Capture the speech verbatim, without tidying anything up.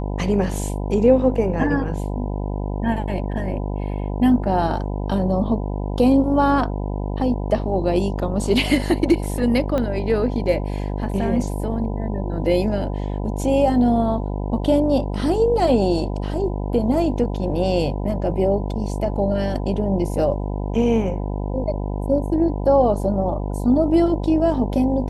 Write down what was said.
あります。医療保険があります。はいはい。なんか、あの、保険は入った方がいいかもしれないですね。この医療費で破産しええそうになるので、今、うち、あの、保険に入んない、入ってない時に、なんか病気した子がいるんですよ。ええでそうすると、その、その病気は保険の